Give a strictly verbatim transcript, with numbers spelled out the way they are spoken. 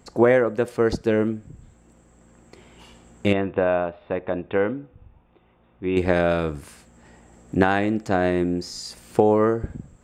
square of the first term and the second term. We have nine times four